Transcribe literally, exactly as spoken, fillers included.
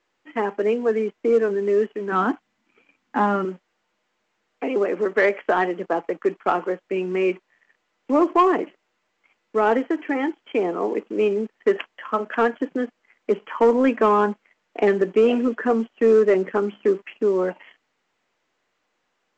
happening, whether you see it on the news or not. Um, anyway, we're very excited about the good progress being made worldwide. Rod is a trance channel, which means his consciousness is totally gone, and the being who comes through then comes through pure.